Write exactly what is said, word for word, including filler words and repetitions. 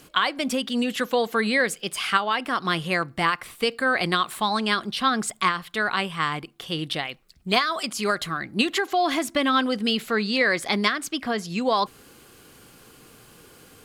I've been taking Nutrafol for years. It's how I got my hair back thicker and not falling out in chunks after I had K J. Now it's your turn. Nutrafol has been on with me for years, and that's because you all